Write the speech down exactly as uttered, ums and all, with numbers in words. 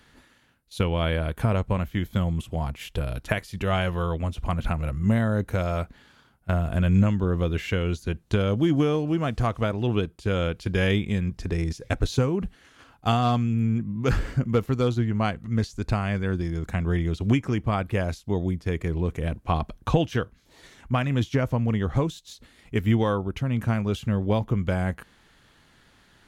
So I uh, caught up on a few films, watched uh, Taxi Driver, Once Upon a Time in America, uh, and a number of other shows that uh, we will, we might talk about a little bit uh, today in today's episode. Um, but, but for those of you who might miss the time, there, the, the Kind Radio is a weekly podcast where we take a look at pop culture. My name is Jeff. I'm one of your hosts. If you are a returning Kind listener, welcome back.